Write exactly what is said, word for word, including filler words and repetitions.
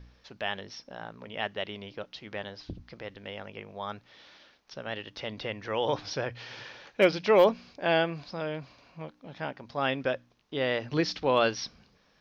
for banners. Um, when you add that in, he got two banners compared to me only getting one. So I made it a ten ten draw. So it was a draw. Um, so I can't complain. But yeah, list-wise,